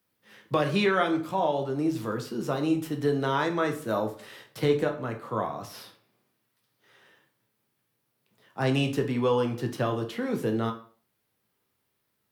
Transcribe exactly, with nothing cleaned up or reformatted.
But here I'm called in these verses, I need to deny myself, take up my cross. I need to be willing to tell the truth and not